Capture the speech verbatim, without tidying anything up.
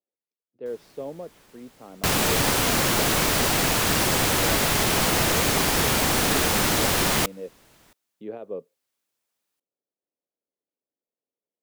there's so much free time out there. I mean, if you have a